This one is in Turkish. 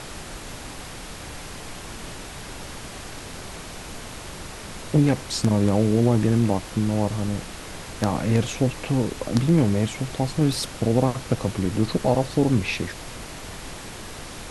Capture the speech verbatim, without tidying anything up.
O yapmışsın abi ya, o olay benim de aklımda var hani. Ya Airsoft'u bilmiyorum, Airsoft aslında bir spor olarak da kabul ediyor. Çok ara form bir şey.